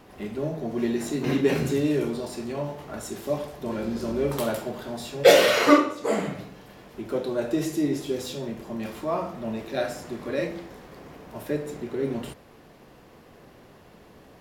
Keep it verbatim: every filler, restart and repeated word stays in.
Et donc, on voulait laisser une liberté aux enseignants assez forte dans la mise en œuvre, dans la compréhension. Et quand on a testé les situations les premières fois, dans les classes de collègues, en fait, les collègues n'ont